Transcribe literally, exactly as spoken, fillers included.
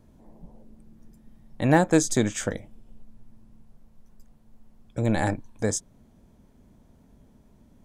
And add this to the tree. I'm going to add this